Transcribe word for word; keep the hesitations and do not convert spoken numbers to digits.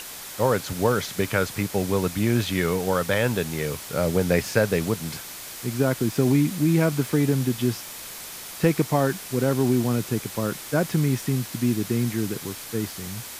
Or it's worse because people will abuse you or abandon you uh, when they said they wouldn't. Exactly. So we, we have the freedom to just take apart whatever we want to take apart. That to me seems to be the danger that we're facing.